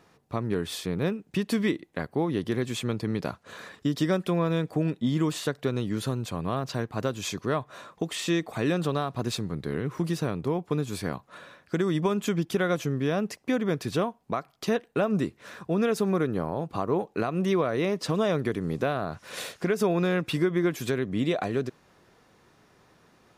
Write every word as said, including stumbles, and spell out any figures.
밤 열 시에는 비투비라고 얘기를 해주시면 됩니다. 이 기간 동안은 공이로 시작되는 유선 전화 잘 받아주시고요. 혹시 관련 전화 받으신 분들 후기 사연도 보내주세요. 그리고 이번 주 비키라가 준비한 특별 이벤트죠. 마켓 람디. 오늘의 선물은요, 바로 람디와의 전화 연결입니다. 그래서 오늘 비글비글 주제를 미리 알려드릴게요.